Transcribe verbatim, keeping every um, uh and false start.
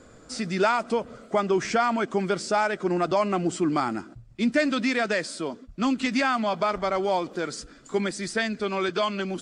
di lato quando usciamo e conversare con una donna musulmana. Intendo dire adesso, non chiediamo a Barbara Walters come si sentono le donne musulmane